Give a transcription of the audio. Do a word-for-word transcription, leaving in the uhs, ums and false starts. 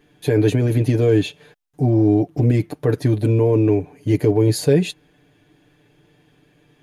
Já em dois mil e vinte e dois o, o Mick partiu de nono e acabou em sexto.